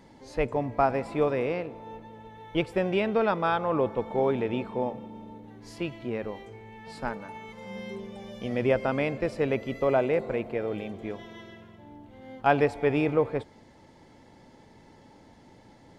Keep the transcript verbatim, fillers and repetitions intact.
se compadeció de él y extendiendo la mano lo tocó y le dijo: sí quiero, sana. Inmediatamente se le quitó la lepra y quedó limpio. Al despedirlo, Jesús